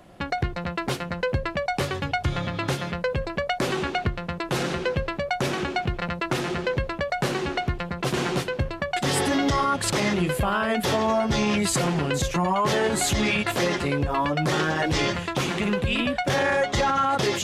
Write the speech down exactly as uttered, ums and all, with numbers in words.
Can you find for me someone strong and sweet fitting on my knee? She can keep her job if